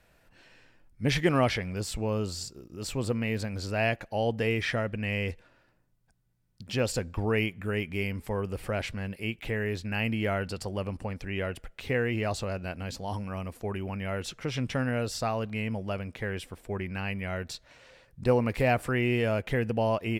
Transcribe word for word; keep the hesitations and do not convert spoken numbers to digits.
Michigan rushing. This was this was amazing. Zach All-Day Charbonnet, just a great, great game for the freshman. Eight carries, ninety yards. That's eleven point three yards per carry. He also had that nice long run of forty-one yards. Christian Turner had a solid game, eleven carries for forty-nine yards. Dylan McCaffrey uh, carried the ball eight